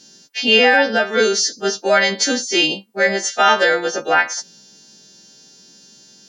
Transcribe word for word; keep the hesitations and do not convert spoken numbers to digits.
Pierre Larousse was born in Toucy, where his father was a blacksmith.